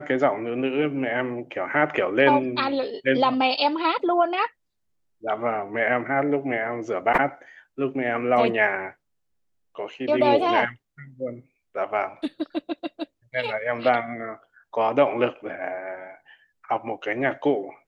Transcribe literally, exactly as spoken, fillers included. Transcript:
cái giọng nữ nữ mẹ em kiểu hát kiểu Không, lên à lên là mẹ em hát luôn á. Dạ vâng, mẹ em hát lúc mẹ em rửa bát, lúc mẹ em lau Trời, nhà, có khi yêu đi đời ngủ mẹ thế. em hát luôn. Dạ vâng, nên là em đang ờ, có động lực để học một cái nhạc cụ